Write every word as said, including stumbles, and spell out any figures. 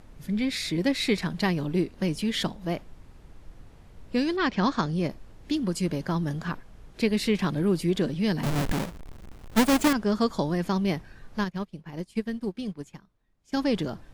百分之十的市场占有率位居首位。由于辣条行业并不具备高门槛，这个市场的入局者越来越多。而在价格和口味方面，辣条品牌的区分度并不强，消费者